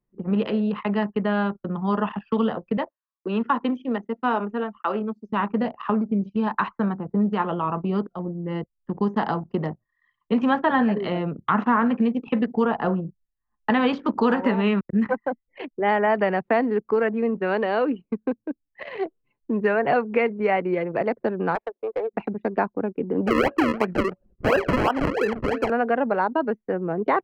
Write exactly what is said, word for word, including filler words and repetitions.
بتعملي أي حاجة كده في النهار رايحة الشغل أو كده، وينفع تمشي مسافة مثلًا حوالي نُص ساعة كده، حاولي تمشيها أحسن ما تعتمدي على العربيات أو التكوسة أو كده. أنتِ مثلًا أيوه. آمم، عارفة عنِّك إن أنتِ بتحبي الكورة أوي، أنا ما ليش في الكورة آه. تمامًا. لا، لا، ده أنا fan للكورة دي من زمان أوي. من زمان أوي بجد يعني، يعني بقى لي أكتر من عشر سنين تقريبًا باحب أشجّع كورة جدًا، دلوقتي مش باتجرّب. حاولت في مرّة إن أنا أجرّب ألعبها بس ما أنتِ عارفة